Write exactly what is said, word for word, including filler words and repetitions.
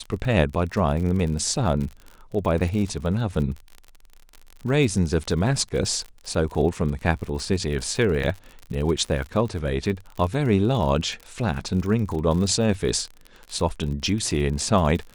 prepared by drying them in the sun or by the heat of an oven. Raisins of Damascus, so called from the capital city of Syria, near which they are cultivated, are very large, flat and wrinkled on the surface, soft and juicy inside,